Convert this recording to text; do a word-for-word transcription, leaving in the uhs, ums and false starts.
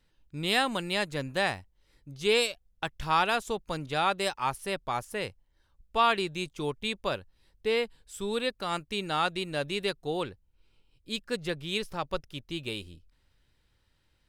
नेहा मन्नेआ जंदा ऐ जे ठारां सौ पंजाह् दे आस्सै-पास्सै, प्हाड़ी दी चोटी पर ते सूर्यकांति नांऽ दी नदी दे कोल इक जगीर स्थापत कीती गेई ही।